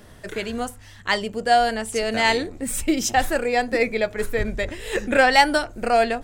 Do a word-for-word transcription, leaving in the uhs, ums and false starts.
Referimos al diputado nacional, sí, ya se rió antes de que lo presente, Rolando Rolo